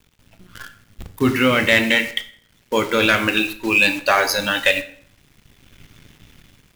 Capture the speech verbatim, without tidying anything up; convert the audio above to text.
Kudrow attended Portola Middle School in Tarzana, California.